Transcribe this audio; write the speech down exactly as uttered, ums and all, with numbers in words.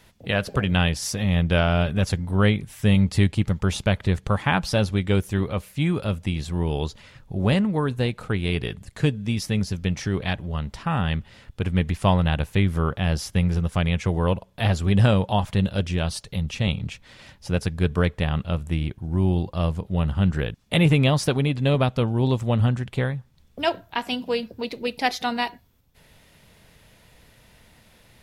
Yeah, it's pretty nice, and uh, that's a great thing to keep in perspective. Perhaps as we go through a few of these rules, when were they created? Could these things have been true at one time, but have maybe fallen out of favor as things in the financial world, as we know, often adjust and change? So that's a good breakdown of the Rule of one hundred. Anything else that we need to know about the Rule of one hundred, Carrie? Nope, I think we, we, we touched on that.